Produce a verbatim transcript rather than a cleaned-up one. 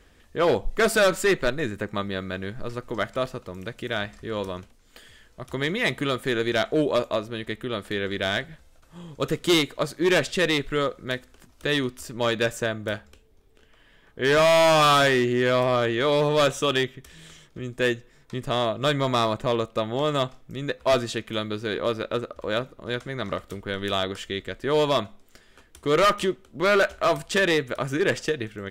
Jó, köszönöm szépen, nézzétek már milyen menü. Az akkor megtarthatom, de király, jól van. Akkor még milyen különféle virág? Ó, az mondjuk egy különféle virág. Ott egy kék, az üres cserépről meg te jutsz majd eszembe. Jaj, jaj, jó van Sonic. Mint egy, mintha nagymamámat hallottam volna. Minden, az is egy különböző, az, az, olyat, olyat még nem raktunk, olyan világos kéket. Jól van. Akkor rakjuk bele a cserépbe, az üres cserépről meg